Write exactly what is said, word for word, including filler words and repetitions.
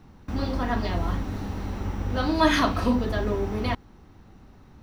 มึงเขาทำไงวะแล้วมึงมาถามกูกูจะรู้ไหมเนี่ย